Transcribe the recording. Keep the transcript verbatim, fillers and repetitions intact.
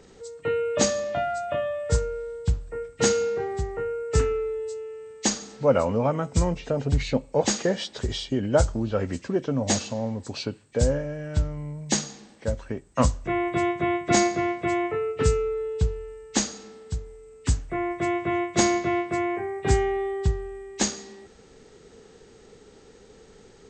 Voilà, on aura maintenant une petite introduction orchestre, et c'est là que vous arrivez tous les ténors ensemble pour ce thème. quatre et un.